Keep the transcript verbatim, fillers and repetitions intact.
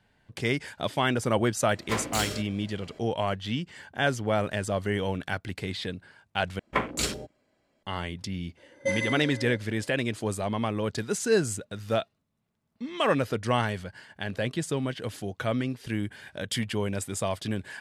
Okay, uh, find us on our website, s i d media dot org, as well as our very own application, Advent I D Media. My name is Derek Viri, standing in for Zama Malote. This is the Maranatha Drive, and thank you so much for coming through uh, to join us this afternoon.